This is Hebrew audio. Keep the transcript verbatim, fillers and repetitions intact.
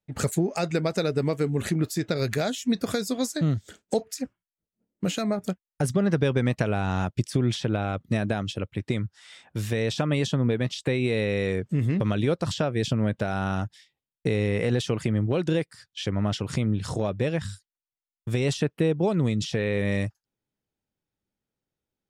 הם חפרו עד למטה לאדמה והם הולכים להוציא את הרגש מתוך האזור הזה, אופציה, מה שאמרת. אז בוא נדבר באמת על הפיצול של הבני אדם, של הפליטים, ושם יש לנו באמת שתי פמליות עכשיו, יש לנו את אלה שהולכים עם וולדרק, שממש הולכים לכרוע ברך, ויש את ברונווין, ש...